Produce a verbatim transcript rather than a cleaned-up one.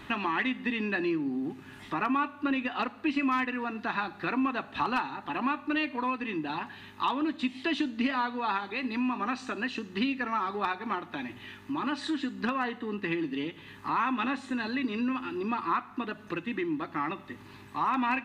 ಮಾಡಿದ್ರಿಂದ ನೀವು ಪರಮಾತ್ಮನಿಗೆ ಅರ್ಪಿಸಿ ಮಾಡಿರುವಂತಹ ಕರ್ಮದ ಫಲ ಪರಮಾತ್ಮನೇ ಕೊಡೋದ್ರಿಂದ ಅವನು ಚಿತ್ತಶುದ್ಧಿ ಆಗುವ ಹಾಗೆ ನಿಮ್ಮ ಮನಸ್ಸನ್ನು ಶುದ್ಧೀಕರಣ ಆಗುವ ಹಾಗೆ ಮಾಡ್ತಾನೆ. ಮನಸ್ಸು ಶುದ್ಧವಾಯಿತು ಅಂತ ಹೇಳಿದರೆ ಆ ಮನಸ್ಸಿನಲ್ಲಿ ನಿಮ್ಮ ನಿಮ್ಮ ಆತ್ಮದ ಪ್ರತಿಬಿಂಬ ಕಾಣುತ್ತೆ. ಆ ಮಾರ್ಗ